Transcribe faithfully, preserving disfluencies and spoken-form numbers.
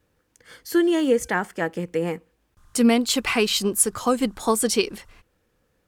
सुनिए ये स्टाफ क्या कहते हैं। Dementia patients are COVID positive.